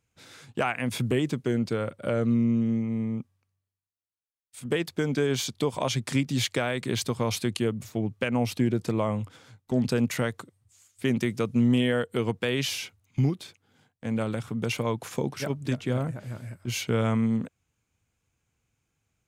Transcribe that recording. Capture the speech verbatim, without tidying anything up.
Ja, en verbeterpunten. Um, verbeterpunten is toch, als ik kritisch kijk, is toch wel een stukje, bijvoorbeeld panels duurden te lang. Content track vind ik dat meer Europees moet. En daar leggen we best wel ook focus ja, op dit ja, jaar. Ja, ja, ja, ja. Dus um,